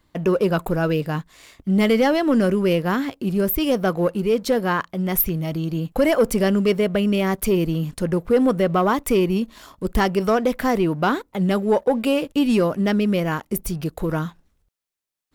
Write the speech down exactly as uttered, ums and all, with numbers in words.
andũ ĩgakũra wega. Na rĩrĩa we mũnoru wega, irio cigethagwo irĩ njega na cina riri. Kũrĩ ũtiganu mĩthemba-inĩ ya tĩri, tondũ kwĩ mũthemba wa tĩri ũtangĩthondeka rĩũmba, naguo ũngĩ irio na mĩmera itingĩkũra.